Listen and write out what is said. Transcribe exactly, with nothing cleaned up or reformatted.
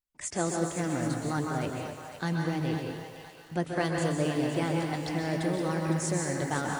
X tells the cameras bluntly, I'm ready. But friends Elena Gant and Tara Joel are concerned about